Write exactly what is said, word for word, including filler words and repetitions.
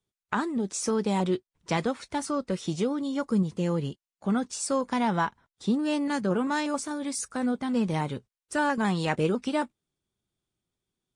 餡の地層である邪土二層と非常によく似ており、この地層からは、近縁なドロマイオサウルス科の種である、ザーガンやベロキラ